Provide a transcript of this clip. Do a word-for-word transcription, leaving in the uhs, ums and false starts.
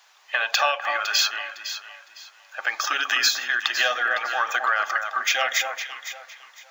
In a top view of the sea, I've included these here together in orthographic projection.